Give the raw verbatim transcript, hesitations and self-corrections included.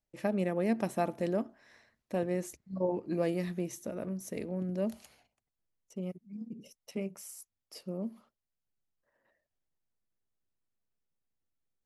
Hija, mira, voy a pasártelo. Tal vez lo, lo hayas visto. Dame un segundo. Se llama It Takes Two.